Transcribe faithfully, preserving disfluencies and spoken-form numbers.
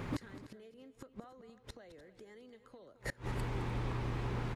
Canadian Football League player Danny Nikolic.